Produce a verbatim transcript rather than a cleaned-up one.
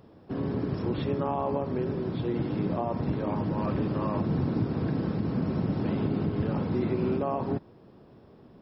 أنفسنا ومن سيئات أعمالنا من يهده الله